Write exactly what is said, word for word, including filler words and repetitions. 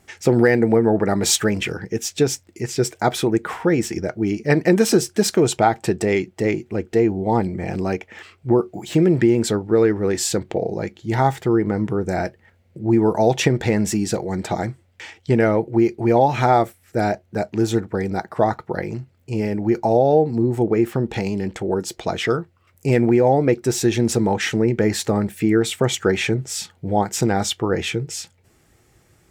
some random whim or when I'm a stranger. It's just, it's just absolutely crazy that we, and, and this is, this goes back to day, day, like day one, man. Like we're, human beings are really, really simple. Like you have to remember that we were all chimpanzees at one time. You know, we, we all have that, that lizard brain, that croc brain, and we all move away from pain and towards pleasure. And we all make decisions emotionally based on fears, frustrations, wants, and aspirations.